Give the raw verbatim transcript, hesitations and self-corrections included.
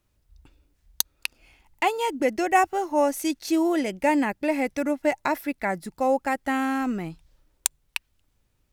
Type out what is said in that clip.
Enye gbedoɖaƒexɔ si tsiwo le Ghana kple ɣetoɖoƒe Afrika dukɔwo katã me.